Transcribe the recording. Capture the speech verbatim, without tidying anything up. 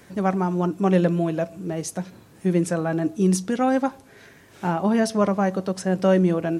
ja varmaan monille muille meistä hyvin sellainen inspiroiva ohjausvuorovaikutuksen ja toimijuuden